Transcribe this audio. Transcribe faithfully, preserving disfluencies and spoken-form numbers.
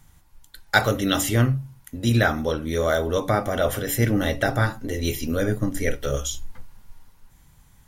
A continuación, Dylan volvió a Europa para ofrecer una etapa de diecinueve conciertos.